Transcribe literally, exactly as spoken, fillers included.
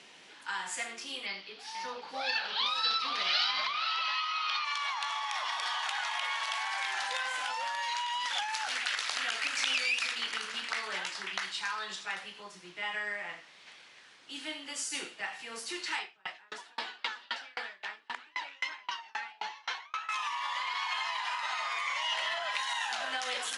uh, seventeen, and it's so cool that we can still do it. You know, continuing to meet new people and to be challenged by people to be better, and even this suit that feels too tight, but I was talking to Taylor, and I think they're right. Even though it's